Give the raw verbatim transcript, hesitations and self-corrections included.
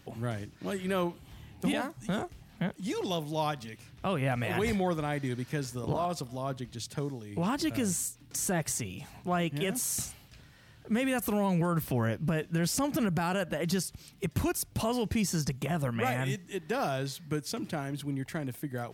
Right. Well, you know, the yeah. Whole, huh? Yeah. You love logic. Oh, yeah, man. Way more than I do because the laws of logic just totally... Logic uh, is sexy. Like, yeah? it's... Maybe that's the wrong word for it, but there's something about it that it just... It puts puzzle pieces together, man. Right, it, it does, but sometimes when you're trying to figure out